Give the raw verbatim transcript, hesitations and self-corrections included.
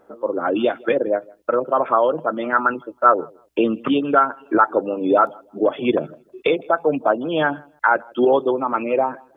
por las vías férreas, pero los trabajadores también han manifestado, entienda la comunidad guajira. Esta compañía actuó de una manera